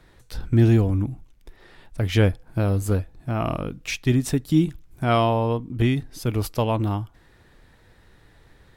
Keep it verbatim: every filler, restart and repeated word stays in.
milionů. Takže ze čtyřiceti by se dostala na